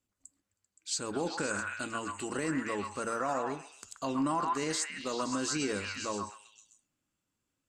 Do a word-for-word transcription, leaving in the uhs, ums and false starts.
S'aboca en el torrent del Pererol al nord-est de la masia del